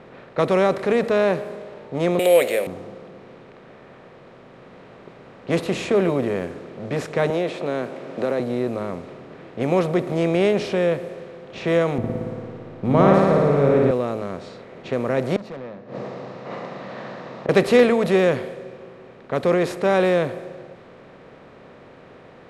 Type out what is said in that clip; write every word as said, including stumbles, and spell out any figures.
которое открыто немногим. Есть еще люди, бесконечно дорогие нам, и, может быть, не меньше, чем мать, которая родила нас, чем родители. Это те люди, которые стали